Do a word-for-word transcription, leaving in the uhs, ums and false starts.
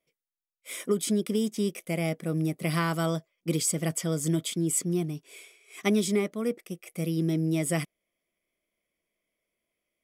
Luční kvítí, které pro mě trhával, když se vracel z noční směny, a něžné polibky, kterými mě zahrál.